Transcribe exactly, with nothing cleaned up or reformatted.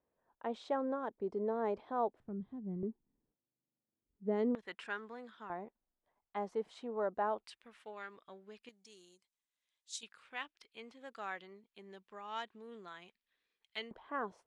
I shall not be denied help from heaven." Then, with a trembling heart, as if she were about to perform a wicked deed, she crept into the garden in the broad moonlight and passed